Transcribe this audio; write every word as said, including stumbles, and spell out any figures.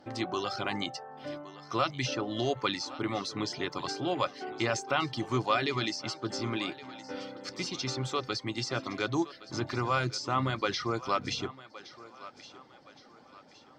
где было хоронить. Кладбища лопались в прямом смысле этого слова, и останки вываливались из-под земли. В тысяча семьсот восьмидесятом году закрывают самое большое кладбище